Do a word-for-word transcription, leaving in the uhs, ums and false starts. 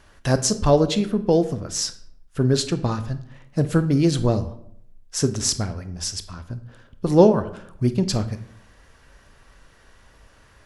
"That's apology for both of us, for Mister Boffin and for me as well," said the smiling Missus Boffin. "But, Laura, we can talk it